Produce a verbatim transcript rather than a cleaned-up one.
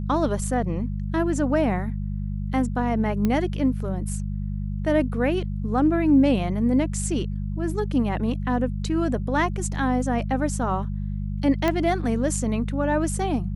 All of a sudden, I was aware, as by a magnetic influence, that a great, lumbering man in the next seat was looking at me out of two of the blackest eyes I ever saw, and evidently listening to what I was saying.